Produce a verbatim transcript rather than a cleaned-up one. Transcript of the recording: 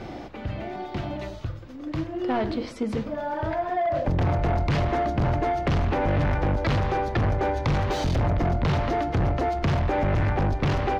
Tercih sizin.